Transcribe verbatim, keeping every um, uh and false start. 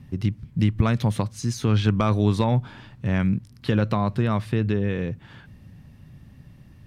Des, des plaintes sont sorties sur Gilbert Rozon, euh, qu'elle a tenté, en fait, de...